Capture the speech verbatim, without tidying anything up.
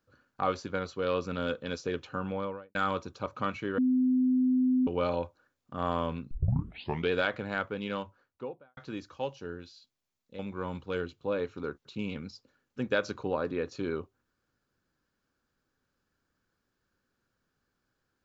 Obviously, Venezuela is in a in a state of turmoil right now. It's a tough country. Right now. Well, um, someday that can happen. You know, go back to these cultures, homegrown players play for their teams. I think that's a cool idea too.